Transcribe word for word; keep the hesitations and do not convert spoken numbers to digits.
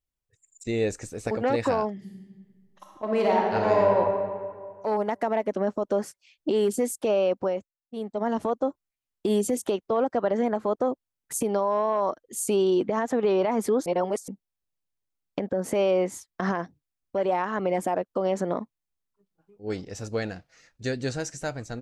Sí, es que está está Uno compleja. con, o mira, A ver. o, o una cámara que tome fotos y dices que, pues, y tomas la foto y dices que todo lo que aparece en la foto, si no, si dejas sobrevivir a Jesús, era un mes. Entonces, ajá, podrías amenazar con eso, ¿no? Uy, esa es buena. Yo, yo sabes que estaba pensando.